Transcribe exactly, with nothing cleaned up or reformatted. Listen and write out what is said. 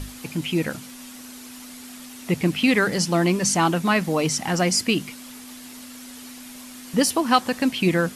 The computer. The computer is learning the sound of my voice as I speak. This will help the computer